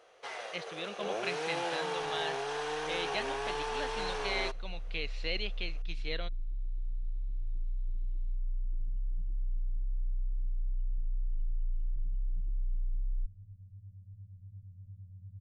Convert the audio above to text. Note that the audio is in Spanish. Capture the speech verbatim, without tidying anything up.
estuvieron como presentando más, eh, ya no películas, sino que como que series que quisieron.